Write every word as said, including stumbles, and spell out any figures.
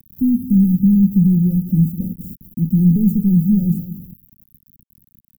think are not meant to be walking sticks. Okay, basically here is